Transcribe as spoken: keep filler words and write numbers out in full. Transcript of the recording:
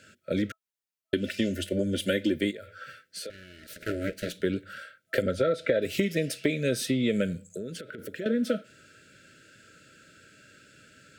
Og lige med kniven for struben, hvis man ikke leverer, så, så kan du ikke spille. Kan man så skære det helt ind til benet og sige, jamen, uden så kan det forkert ind så?